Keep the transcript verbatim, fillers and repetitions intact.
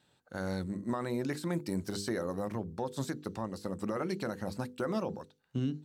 Eh, man är liksom inte intresserad av en robot som sitter på andra sidan, för då är det lika gärna kunna snacka med en robot. Mm.